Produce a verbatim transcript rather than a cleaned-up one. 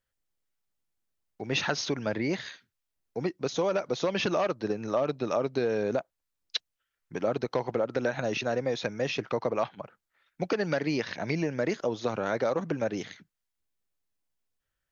ومش حاسه المريخ. وم... بس هو لا، بس هو مش الارض، لان الارض الارض لا. الارض، كوكب الارض اللي احنا عايشين عليه ما يسماش الكوكب الاحمر. ممكن المريخ، اميل للمريخ او الزهره، هاجي اروح بالمريخ.